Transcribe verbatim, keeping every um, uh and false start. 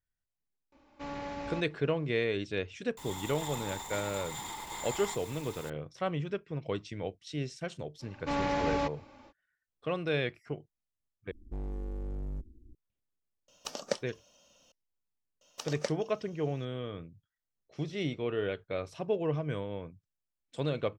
근데 그런 게 이제 휴대폰 이런 거는 약간 어쩔 수 없는 거잖아요. 사람이 휴대폰 거의 지금 없이 살 수는 없으니까 지금 사회에서. 그런데 교, 네. 네. 근데 교복 같은 경우는 굳이 이거를 약간 사복을 하면 저는 그러니까